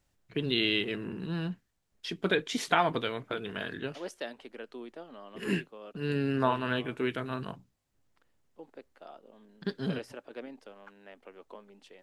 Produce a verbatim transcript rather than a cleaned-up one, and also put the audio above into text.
Quindi mm, ci, pote- ci sta, ma potevano fare di meglio. Ma questa è anche gratuita o no? Non mi ricordo. Mm, No, non è No, gratuita, no, no. un peccato. non- Per Mm-mm. essere a pagamento non è proprio convincente.